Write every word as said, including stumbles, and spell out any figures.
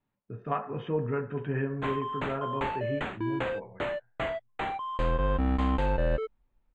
The thought was so dreadful to him that he forgot about the heat and went forward.